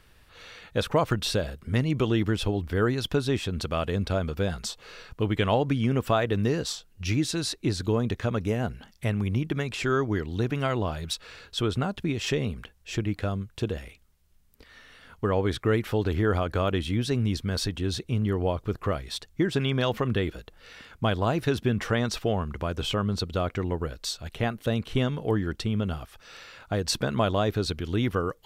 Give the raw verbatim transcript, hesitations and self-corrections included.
As Crawford said, many believers hold various positions about end-time events, but we can all be unified in this: Jesus is going to come again, and we need to make sure we're living our lives so as not to be ashamed should he come today. We're always grateful to hear how God is using these messages in your walk with Christ. Here's an email from David. My life has been transformed by the sermons of Doctor Loritz. I can't thank him or your team enough. I had spent my life as a believer